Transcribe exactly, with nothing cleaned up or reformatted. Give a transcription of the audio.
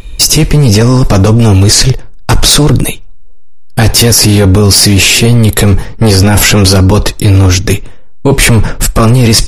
степени делала подобную мысль абсурдной. Отец ее был священником, не знавшим забот и нужды. В общем, вполне респектабельным